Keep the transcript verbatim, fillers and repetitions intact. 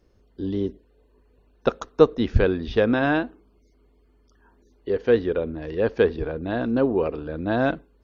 لتقتطف الجمع. يا فجرنا يا فجرنا نور لنا